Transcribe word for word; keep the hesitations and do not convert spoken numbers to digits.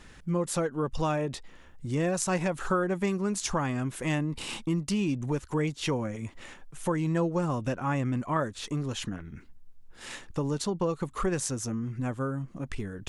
Mozart replied, "Yes, I have heard of England's triumph, and indeed with great joy, for you know well that I am an arch Englishman." The little book of criticism never appeared.